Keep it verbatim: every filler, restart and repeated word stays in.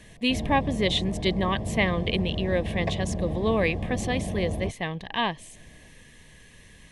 These propositions did not sound in the ear of Francesco Valori precisely as they sound to us.